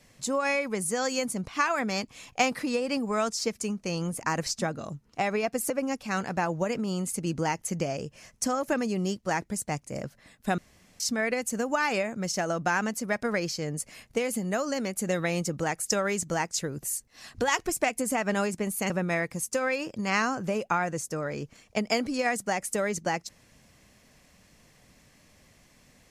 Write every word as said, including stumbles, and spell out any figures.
joy, resilience, empowerment, and creating world-shifting things out of struggle. Every episode an account about what it means to be Black today, told from a unique Black perspective. From Murder to The Wire, Michelle Obama to reparations, there's no limit to the range of Black stories, Black truths. Black perspectives haven't always been center of America's story. Now they are the story. In N P R's Black Stories, Black